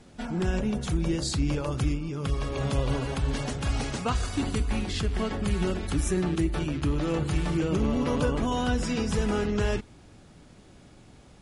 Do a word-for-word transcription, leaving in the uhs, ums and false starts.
نری توی سیاهی ها، وقتی که پیش پات میاد تو زندگی دو راهی ها، برو به پا عزیز من نری